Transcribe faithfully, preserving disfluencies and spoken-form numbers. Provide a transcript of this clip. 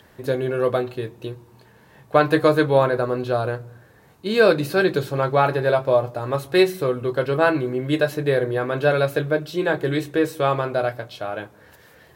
iniziano i loro banchetti. Quante cose buone da mangiare. Io di solito sono a guardia della porta, ma spesso il duca Giovanni mi invita a sedermi a mangiare la selvaggina che lui spesso ama andare a cacciare.